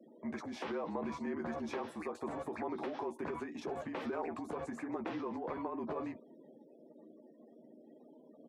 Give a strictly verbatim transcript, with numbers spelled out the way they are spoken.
dich nicht schwer, Mann, ich nehme dich nicht ernst. Du sagst, versuch's doch mal mit Rohkost, Digga, seh ich aus wie Flair. Und du sagst, ich sling mein Dealer nur einmal und dann nie.